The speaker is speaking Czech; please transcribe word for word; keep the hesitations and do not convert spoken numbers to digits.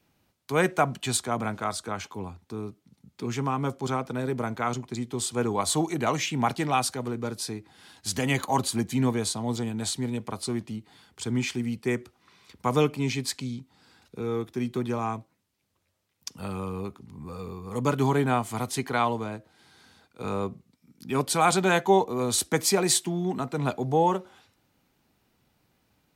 To je ta česká brankářská škola. To, to, že máme pořád trenéry brankářů, kteří to svedou. A jsou i další. Martin Láska v Liberci, Zdeněk Orc v Litvínově, samozřejmě nesmírně pracovitý, přemýšlivý typ. Pavel Kněžický, který to dělá. Robert Horina v Hradci Králové. Jo, celá řada jako specialistů na tenhle obor.